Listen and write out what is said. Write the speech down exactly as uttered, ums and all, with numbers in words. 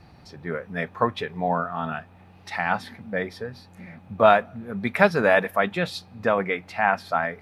to do it, and they approach it more on a task basis. Yeah. But because of that, if I just delegate tasks, I,